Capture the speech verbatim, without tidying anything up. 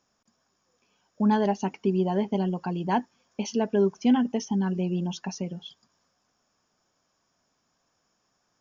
Una de las actividades de la localidad es la producción artesanal de vinos caseros.